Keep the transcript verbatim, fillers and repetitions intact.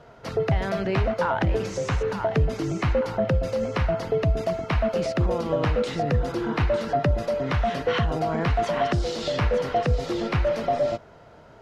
And the ice, ice, ice is cold too. Our touch, touch.